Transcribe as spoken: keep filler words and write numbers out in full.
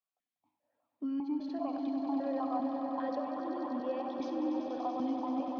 বয়োজ্যেষ্ঠ ব্যক্তিসকলৰ লগত আজৰি সময় উলিয়াই কিছু সময় কটাবলৈ পালে